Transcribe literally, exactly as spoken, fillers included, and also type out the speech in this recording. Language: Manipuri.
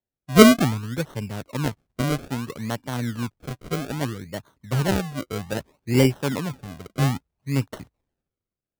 ꯌꯨꯝꯒꯤ ꯃꯅꯨꯡꯗ ꯁꯦꯟꯗꯥꯟ ꯑꯃ ꯑꯃꯁꯨꯡ ꯃꯄꯥꯟꯒꯤ ꯄꯣꯠꯆꯩ ꯑꯃ ꯂꯩꯕ ꯚꯔꯥꯒꯤ ꯑꯣꯏꯕ ꯂꯩꯐꯝ ꯑꯃ ꯐꯪꯕꯗ ꯑꯩ ꯉꯛꯈꯤ꯫